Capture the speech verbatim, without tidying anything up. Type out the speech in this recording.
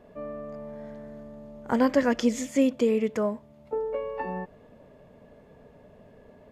あなたが傷ついていると